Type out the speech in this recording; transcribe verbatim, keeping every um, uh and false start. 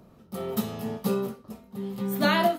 Slide